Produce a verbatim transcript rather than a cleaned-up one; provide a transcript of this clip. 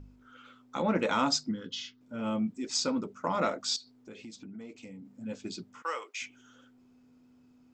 I wanted to ask Mitch um, if some of the products that he's been making and if his approach